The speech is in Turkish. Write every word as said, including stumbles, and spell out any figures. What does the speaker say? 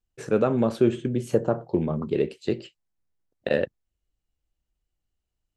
Sıradan masaüstü bir setup kurmam gerekecek. Ee,